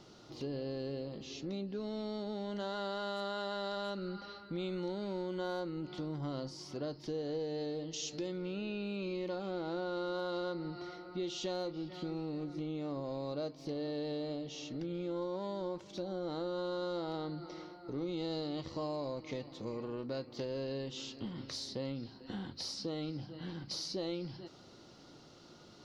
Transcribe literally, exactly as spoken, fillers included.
میدونم میمونم تو حسرتش بمیرم، یه شب تو زیارتش میافتم، روی خاک تربتش حسین حسین حسین